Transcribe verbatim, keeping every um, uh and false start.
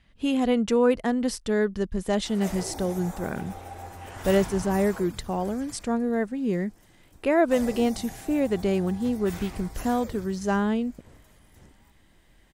He had enjoyed undisturbed the possession of his stolen throne, but as desire grew taller and stronger every year, Garabin began to fear the day when he would be compelled to resign